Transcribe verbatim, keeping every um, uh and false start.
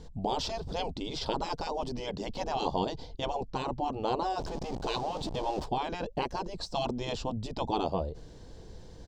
বাঁশের ফ্রেমটি সাদা কাগজ দিয়ে ঢেকে দেওয়া হয় এবং তারপর নানা আকৃতির কাগজ এবং ফয়েলের একাধিক স্তর দিয়ে সজ্জিত করা হয়।